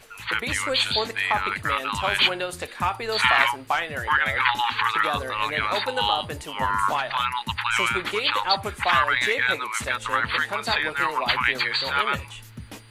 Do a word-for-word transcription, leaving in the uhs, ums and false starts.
The B switch for the copy command tells Windows to copy those files in binary mode together and then open them up into one file. Since we gave the output file a JPEG extension, it comes out looking like the original image.